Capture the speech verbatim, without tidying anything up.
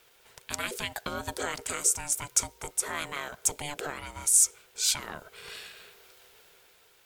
And I thank all the podcasters that took the time out to be a part of this show.